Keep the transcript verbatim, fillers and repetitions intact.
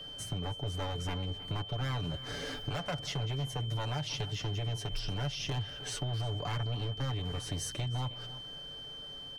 W tym roku zdał egzamin maturalny. W latach tysiąc dziewięćset dwunastym do tysiąc dziewięćset trzynastego służył w armii Imperium Rosyjskiego.